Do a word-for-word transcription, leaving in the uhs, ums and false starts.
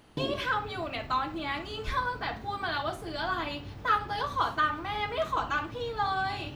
นี่ทำอยู่เนี่ยตอนนี้งิ่งเข้าตั้งแต่พูดมาแล้วว่าซื้ออะไรตังค์เตยก็ขอตังค์แม่ไม่ได้ขอตังค์พี่เลย